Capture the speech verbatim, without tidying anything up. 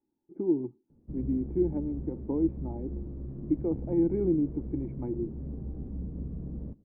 Cool with you two having a boys' night because I really need to finish my week.